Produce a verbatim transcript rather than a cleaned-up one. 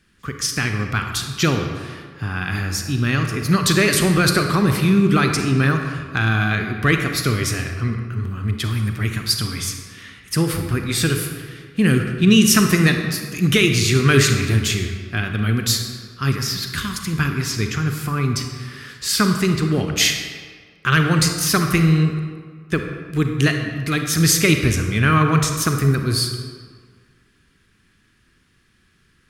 Quick stagger about. Joel uh, has emailed. It's not today at swanburst dot com if you'd like to email uh, breakup stories. I'm, I'm, I'm enjoying the breakup stories. It's awful, but you sort of, you know, you need something that engages you emotionally, don't you, uh, at the moment? I was casting about yesterday, trying to find something to watch, and I wanted something that would let, like, some escapism, you know? I wanted something that was